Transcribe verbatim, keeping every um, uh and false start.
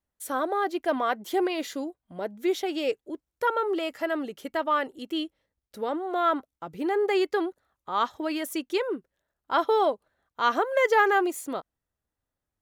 सामाजिकमाध्यमेषु मद्विषये उत्तमं लेखनं लिखितवान् इति त्वं माम् अभिनन्दयितुम् आह्वयसि किम्? अहो, अहं न जानामि स्म।